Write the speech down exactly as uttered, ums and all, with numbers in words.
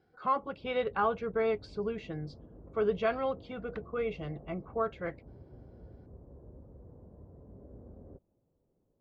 complicated algebraic solutions for the general cubic equation and quartic